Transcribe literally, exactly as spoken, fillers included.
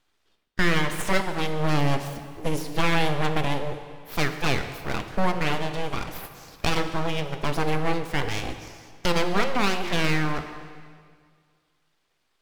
are struggling with these very limiting self-doubts, like, who am I to do this? I don't believe that there's any room for me. And I'm wondering how